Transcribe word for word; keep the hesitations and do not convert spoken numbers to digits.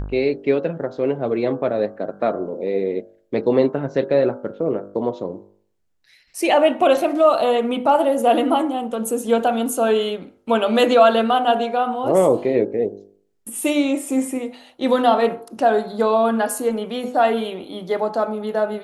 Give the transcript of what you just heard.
¿Qué, qué otras razones habrían para descartarlo? Eh, ¿me comentas acerca de las personas? ¿Cómo son? Sí, a ver, por ejemplo, eh, mi padre es de Alemania, entonces yo también soy, bueno, medio alemana, Ah, digamos. ok, ok. Sí, sí, sí. Y bueno, a ver, claro, yo nací en Ibiza y, y llevo toda mi vida viviendo